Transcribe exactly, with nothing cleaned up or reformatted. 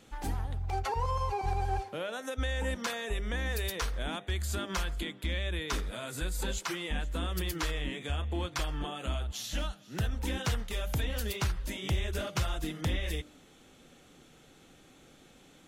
Rada Mary, Mary, Mary, a pixa mais que queri. Às vezes se špijata mi mega pod bamarat. Shut, nem kell, nem kell félni, tiéd a Bloody Mary.